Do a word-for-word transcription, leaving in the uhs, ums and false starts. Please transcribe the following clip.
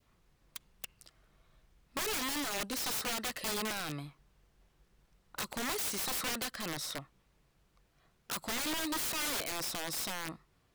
Mama no na ɔde soso adaka yi maame. Akoma si soso adaka no so. Akoma no ahosuo yɛ nsonson.